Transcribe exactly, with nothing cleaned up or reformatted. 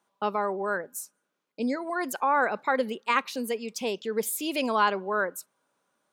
of our words. And your words are a part of the actions that you take. You're receiving a lot of words.